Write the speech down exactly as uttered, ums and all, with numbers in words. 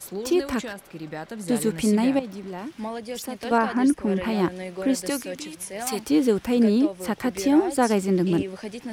थि रुजुफिननाय बायदिब्ला सातवाहन खुंथाइया खृष्टगिबि सेथि जौथाइनि साखाथियाव जागायजेन्दोंमोन।